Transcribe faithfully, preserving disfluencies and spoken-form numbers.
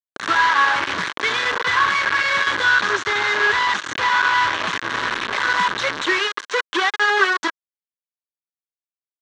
Dreams together.